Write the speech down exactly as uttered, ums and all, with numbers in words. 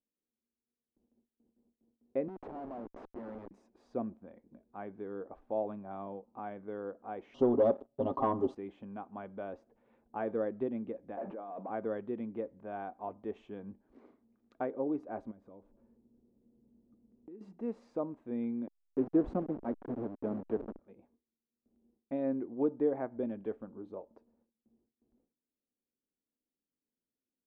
anytime I experience something, either a falling out, either I showed up in a conversation not my best, either I didn't get that job, either I didn't get that audition, I always ask myself, is this something, is there something I could have done differently? And would there have been a different result?